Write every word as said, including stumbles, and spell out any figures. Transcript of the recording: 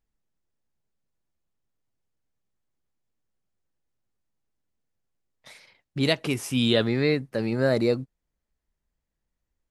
Mira que sí, a mí me, también me daría